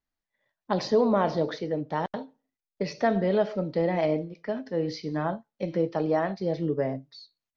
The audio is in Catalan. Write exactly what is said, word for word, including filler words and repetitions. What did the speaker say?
Al seu marge occidental és també la frontera ètnica tradicional entre italians i eslovens.